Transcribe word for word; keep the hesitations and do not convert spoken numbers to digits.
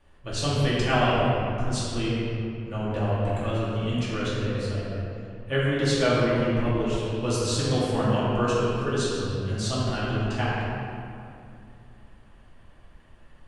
But some fatality, principally, no doubt, because of the interest it excited. Every discovery he published was the signal for an outburst of criticism and sometimes of attack.